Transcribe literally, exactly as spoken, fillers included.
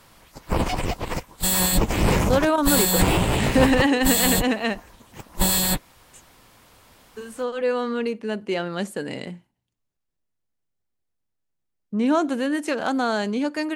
それは無理と。それは無理ってなってやめましたね。日本と全然違う。あんなにひゃくえんぐ